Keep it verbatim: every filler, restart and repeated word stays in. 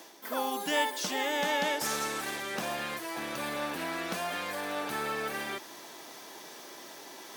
Codeces.